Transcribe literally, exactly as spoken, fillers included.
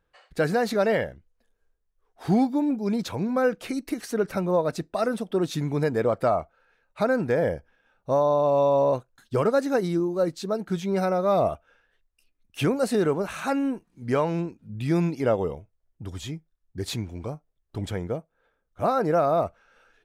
자, 지난 시간에 후금군이 정말 케이티엑스를 탄 것과 같이 빠른 속도로 진군해 내려왔다 하는데 어, 여러 가지가 이유가 있지만 그 중에 하나가 기억나세요 여러분? 한명륜이라고요. 누구지? 내 친구인가? 동창인가? 가 아니라